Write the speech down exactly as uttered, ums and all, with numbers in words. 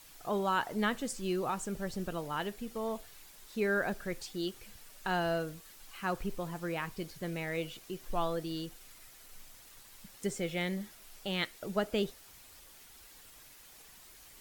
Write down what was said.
a lot, not just you, awesome person, but a lot of people hear a critique of how people have reacted to the marriage equality decision, and what they